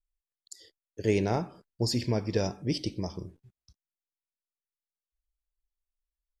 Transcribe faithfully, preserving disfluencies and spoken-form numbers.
Rena muss sich mal wieder wichtig machen.